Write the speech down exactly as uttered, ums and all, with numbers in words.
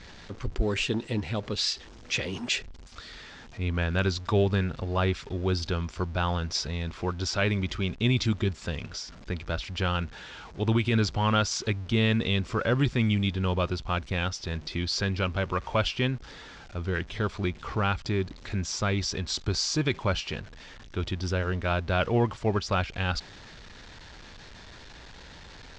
proportion and help us change. Amen. That is golden life wisdom for balance and for deciding between any two good things. Thank you, Pastor John. Well, the weekend is upon us again, and for everything you need to know about this podcast and to send John Piper a question, a very carefully crafted, concise, and specific question, go to desiringgod.org forward slash ask.